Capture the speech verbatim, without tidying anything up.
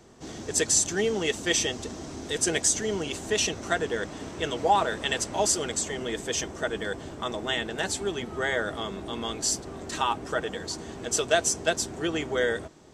It's extremely efficient. It's an extremely efficient predator in the water, and it's also an extremely efficient predator on the land, and that's really rare um, amongst top predators. And so that's that's really where